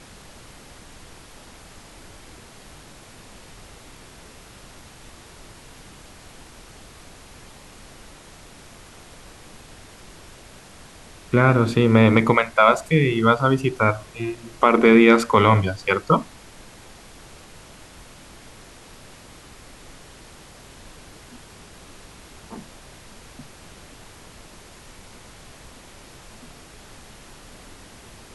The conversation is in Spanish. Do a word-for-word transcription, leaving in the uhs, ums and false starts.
Claro, sí, me, me comentabas que ibas a visitar un par de días Colombia, ¿cierto?